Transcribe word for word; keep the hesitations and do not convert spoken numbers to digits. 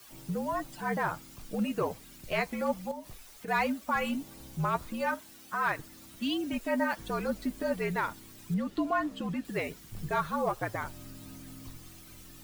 ᱱᱚᱣᱟ ᱪᱷᱟᱰᱟ ᱩᱱᱤ ᱫᱚ ᱮᱠᱞᱚᱵᱽᱵᱚ, ᱠᱨᱟᱭᱤᱢ ᱯᱷᱟᱭᱤᱞ, ᱢᱟᱯᱷᱤᱭᱟ ᱟᱨ ᱠᱤᱝ ᱞᱮᱠᱟᱱᱟᱜ ᱪᱚᱞᱚᱛ ᱪᱤᱛᱟᱹᱨ ᱨᱮᱱᱟᱜ ᱧᱩᱛᱩᱢᱟᱱ ᱪᱩᱨᱤᱛ ᱨᱮᱭ ᱜᱟᱦᱟᱣ ᱟᱠᱟᱫᱟ ᱾